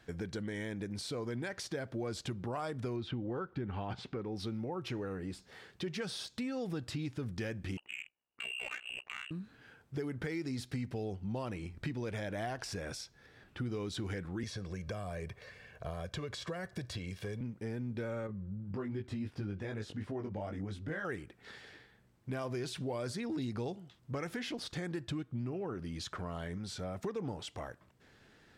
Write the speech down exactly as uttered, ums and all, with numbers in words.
the demand. And so the next step was to bribe those who worked in hospitals and mortuaries to just steal the teeth of dead people. They would pay these people money, people that had access to those who had recently died, uh, to extract the teeth and, and uh, bring the teeth to the dentist before the body was buried. Now, this was illegal, but officials tended to ignore these crimes uh, for the most part.